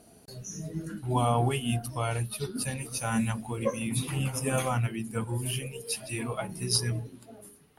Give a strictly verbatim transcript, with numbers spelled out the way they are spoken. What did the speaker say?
wawe yitwara atyo cyane cyane akora ibintu nk'iby'abana bidahuje n'ikigero agezemo